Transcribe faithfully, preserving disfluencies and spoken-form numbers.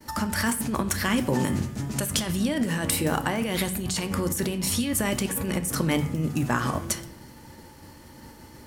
Kontrasten und Reibungen. Das Klavier gehört für Olga Resnitschenko zu den vielseitigsten Instrumenten überhaupt.